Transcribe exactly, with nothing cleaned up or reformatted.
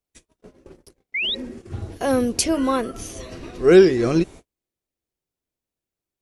Um, two months. Really? Only